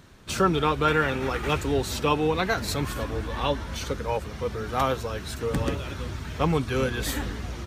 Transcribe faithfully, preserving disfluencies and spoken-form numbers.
Trimmed it up better and like left a little stubble, and I got some stubble, but I just took it off with the clippers. I was like, screw it, like, if I'm gonna do it, just